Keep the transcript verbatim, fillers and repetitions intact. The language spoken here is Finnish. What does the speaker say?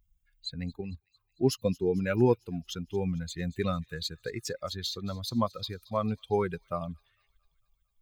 se niin kuin uskon tuominen ja luottamuksen tuominen siihen tilanteeseen, että itse asiassa nämä samat asiat vaan nyt hoidetaan